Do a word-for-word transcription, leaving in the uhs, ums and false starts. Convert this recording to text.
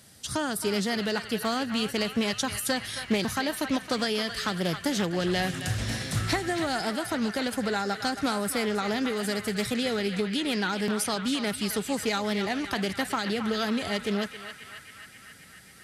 أشخاص إلى جانب الاحتفاظ ب ثلاثمائة شخص من مخالفة مقتضيات حظر التجول. هذا وأضاف المكلف بالعلاقات مع وسائل الإعلام بوزارة الداخلية وليد جوجين أن عدد المصابين في صفوف أعوان الأمن قد ارتفع ليبلغ مئة